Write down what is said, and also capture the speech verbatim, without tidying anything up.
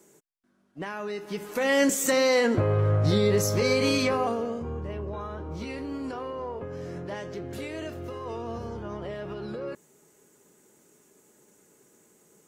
Now if your friends send you this video, they want you to know that you're beautiful.